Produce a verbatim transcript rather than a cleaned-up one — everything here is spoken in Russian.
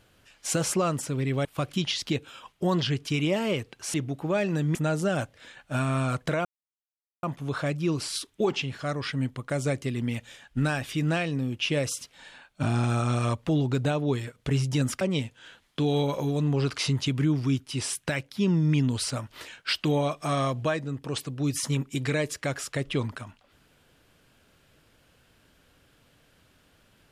Со сланцевой революцией фактически он же теряет, буквально месяц назад э, Трамп выходил с очень хорошими показателями на финальную часть э, полугодовой президентской кампании, то он может к сентябрю выйти с таким минусом, что э, Байден просто будет с ним играть как с котенком.